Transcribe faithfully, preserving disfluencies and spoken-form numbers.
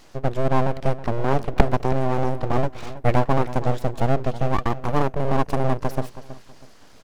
जो रावत क्या कमाल टिप्पणी बताने वाले हैं, तो भाई वीडियो को लास्ट तक जरूर देखिएगा। अगर आपने मेरा चैनल अब तक